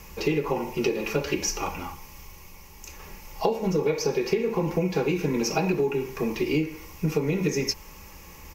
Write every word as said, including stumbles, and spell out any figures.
Telekom Internetvertriebspartner. Auf unserer Webseite telekom punkt tarif Bindestrich angebote punkt de informieren wir Sie